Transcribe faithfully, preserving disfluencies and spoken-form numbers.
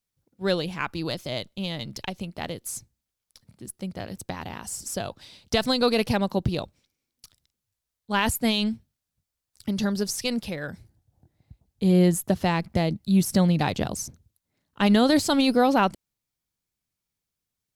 really happy with it. And I think that it's, just think that it's badass. So definitely go get a chemical peel. Last thing in terms of skincare is the fact that you still need eye gels. I know there's some of you girls out